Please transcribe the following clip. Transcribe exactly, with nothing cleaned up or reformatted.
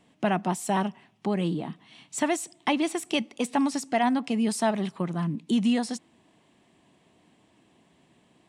para pasar por ella. ¿Sabes? Hay veces que estamos esperando que Dios abra el Jordán y Dios